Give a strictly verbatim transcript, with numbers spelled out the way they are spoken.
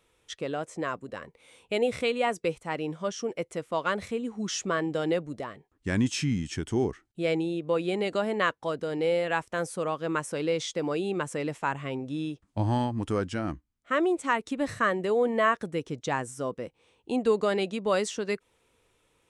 مشکلات نبودن. یعنی خیلی از بهترین هاشون اتفاقاً خیلی هوشمندانه بودن. یعنی چی؟ چطور؟ یعنی با یه نگاه نقادانه رفتن سراغ مسائل اجتماعی، مسائل فرهنگی. آها، متوجهم. همین ترکیب خنده و نقده که جذابه. این دوگانگی باعث شده